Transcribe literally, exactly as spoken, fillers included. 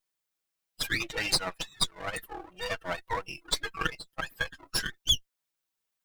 Three days after his arrival, a nearby body was liberated by federal troops.